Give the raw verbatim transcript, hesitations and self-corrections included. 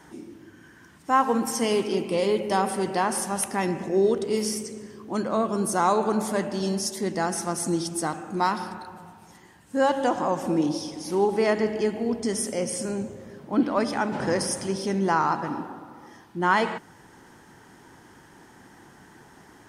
Warum zählt ihr Geld dafür das, was kein Brot ist, und euren sauren Verdienst für das, was nicht satt macht? Hört doch auf mich, so werdet ihr Gutes essen und euch am Köstlichen laben. Neigt